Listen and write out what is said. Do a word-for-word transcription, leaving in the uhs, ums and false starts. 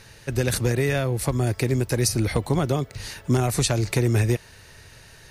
الإخبارية وفما كلمة رئيس الحكومة دونك ما نعرفوش على الكلمة هذه.